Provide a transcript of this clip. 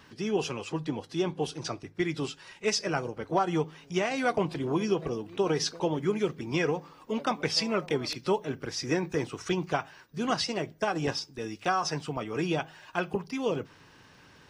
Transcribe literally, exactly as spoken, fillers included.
en los últimos tiempos en Santi Espíritus es el agropecuario y a ello ha contribuido productores como Junior Piñero, un campesino al que visitó el presidente en su finca de unas cien hectáreas dedicadas en su mayoría al cultivo del